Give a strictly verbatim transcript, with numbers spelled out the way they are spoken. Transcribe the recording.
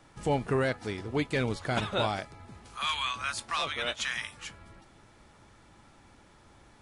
perform correctly. The weekend was kind of quiet. Oh, well, that's probably okay. going to change.